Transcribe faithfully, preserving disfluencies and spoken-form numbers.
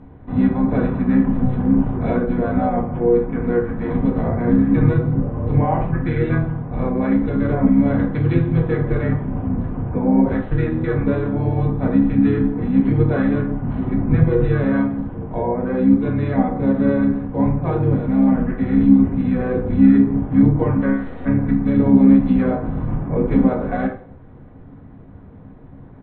ये बहुत सारी चीज़ें जो है ना आपको इसके अंदर डिटेल बता है। इसके अंदर स्मार्ट डिटेल है। लाइक अगर हम एक्टिविटीज़ में चेक करें तो एक्टिविटीज़ के अंदर वो सारी चीज़ें ये भी बताएगा कितने बजे आया और यूज़र ने आकर कौन सा जो है ना डिटेल यूज़ किया है, ये व्यू कंटेंट कितने लोगों ने किया, और उसके बाद ऐड